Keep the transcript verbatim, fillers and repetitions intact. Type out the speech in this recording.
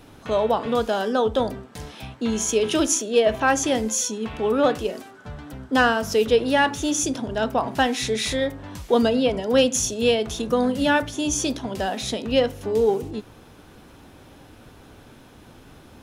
和网络的漏洞，以协助企业发现其薄弱点。那随着 E R P 系统的广泛实施，我们也能为企业提供 E R P 系统的审阅服务。